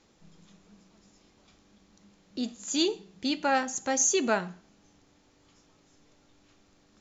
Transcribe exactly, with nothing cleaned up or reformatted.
идти пипа спасибо